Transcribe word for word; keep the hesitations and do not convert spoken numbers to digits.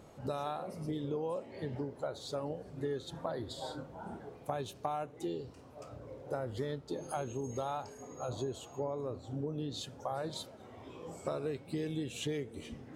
da melhor educação desse país. Faz parte da gente ajudar as escolas municipais para que ele chegue